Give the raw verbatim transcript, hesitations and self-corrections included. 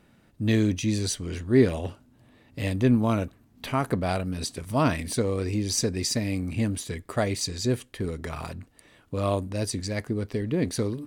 knew Jesus was real and didn't want to talk about him as divine. So he just said they sang hymns to Christ as if to a God. Well, that's exactly what they're doing. So